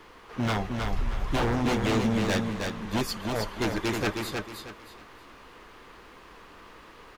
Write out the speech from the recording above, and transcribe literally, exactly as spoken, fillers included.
No, no. He only gave me that, that this is research.